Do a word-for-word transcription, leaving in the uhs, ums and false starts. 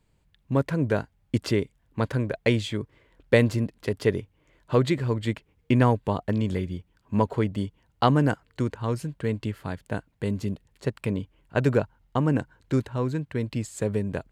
ꯃꯊꯪꯗ ꯏꯆꯦ ꯃꯊꯪꯗ ꯑꯩꯁꯨ ꯄꯦꯟꯁꯤꯟ ꯆꯠꯆꯔꯦ ꯍꯧꯖꯤꯛ ꯍꯧꯖꯤꯛ ꯏꯅꯥꯎꯄꯥ ꯑꯅꯤ ꯂꯩꯔꯤ ꯃꯈꯣꯏꯗꯤ ꯑꯃꯅ ꯇꯨ ꯊꯥꯎꯖꯟ ꯇ꯭ꯋꯦꯟꯇꯤ ꯐꯥꯏꯚꯇ ꯄꯦꯟꯁꯤꯟ ꯆꯠꯀꯅꯤ ꯑꯗꯨꯒ ꯑꯃꯅ ꯇꯨ ꯊꯥꯎꯖꯟ ꯇ꯭ꯋꯦꯟꯇꯤ ꯁꯚꯦꯟꯗ